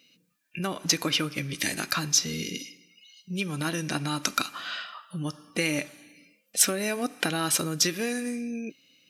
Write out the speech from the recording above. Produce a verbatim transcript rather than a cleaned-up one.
の自己表現みたいな感じにもなるんだなとか思って、それを思ったらその自分